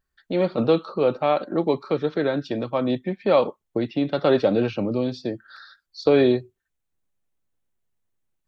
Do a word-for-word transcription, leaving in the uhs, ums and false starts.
因为很多课它如果课时非常紧的话，你必须要回听它到底讲的是什么东西，所以